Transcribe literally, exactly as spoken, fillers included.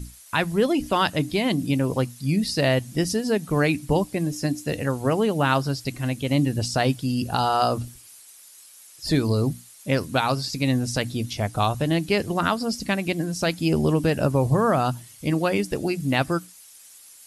I really thought, again, you know, like you said, this is a great book in the sense that it really allows us to kind of get into the psyche of Sulu. It allows us to get into the psyche of Chekhov, and it get, allows us to kind of get into the psyche a little bit of Uhura in ways that we've never